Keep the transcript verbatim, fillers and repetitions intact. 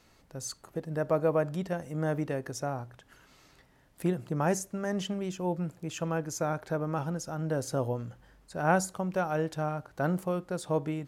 Das wird in der Bhagavad Gita immer wieder gesagt. Die meisten Menschen, wie ich oben, wie ich schon mal gesagt habe, machen es andersherum. Zuerst kommt der Alltag, dann folgt das Hobby,